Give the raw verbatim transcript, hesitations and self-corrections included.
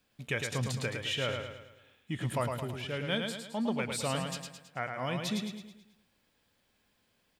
guest on today's show. You can find full show notes on the website at I T